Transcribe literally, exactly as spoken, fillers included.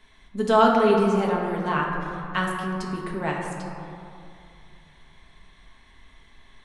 The dog laid his head on her lap, asking to be caressed.